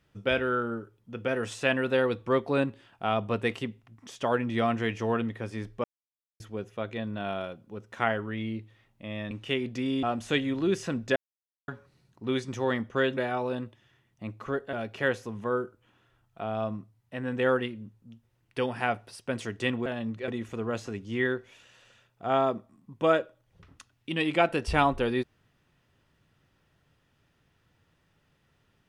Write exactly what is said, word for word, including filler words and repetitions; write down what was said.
better the better center there with Brooklyn, uh, but they keep starting DeAndre Jordan because he's buddies with fucking uh, with Kyrie and K D. Um, so you lose some depth, losing Torian Pridge, Allen, and uh, Karis LeVert, um, and then they already don't have Spencer Dinwiddie and Goody for the rest of the year. Uh, but you know you got the talent there. These